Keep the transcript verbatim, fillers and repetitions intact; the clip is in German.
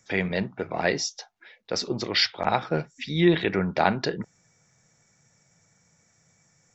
Experiment beweist, dass unsere Sprache viel redundante